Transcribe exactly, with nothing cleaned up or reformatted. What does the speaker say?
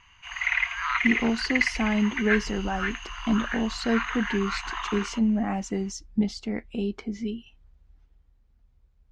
He also signed Razorlight and also produced Jason Mraz's Mister A to Z.